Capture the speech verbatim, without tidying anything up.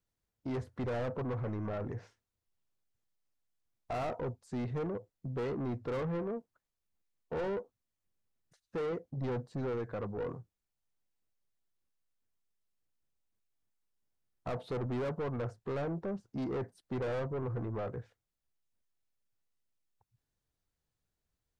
y expirada por los animales. A, oxígeno, B, nitrógeno o C, dióxido de carbono. Absorbida por las plantas y expirada por los animales.